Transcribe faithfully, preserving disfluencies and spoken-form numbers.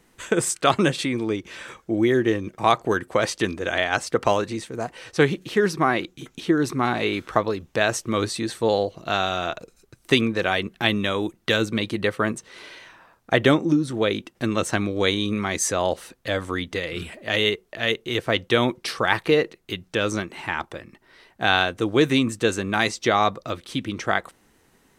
astonishingly weird and awkward question that I asked. Apologies for that. So he, here's my here's my probably best, most useful uh, thing that I I know does make a difference. I don't lose weight unless I'm weighing myself every day. I, I if I don't track it, it doesn't happen. Uh, the Withings does a nice job of keeping track